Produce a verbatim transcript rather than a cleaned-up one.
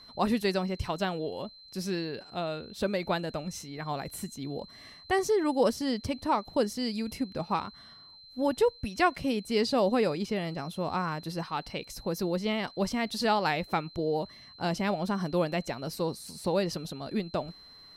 我要去追踪一些挑战我就是呃审美观的东西，然后来刺激我。但是如果是 TikTok 或者是 YouTube 的话，我就比较可以接受会有一些人讲说啊，就是 hot takes， 或者是我现在我现在就是要来反驳呃现在网络上很多人在讲的所所谓的什么什么运动。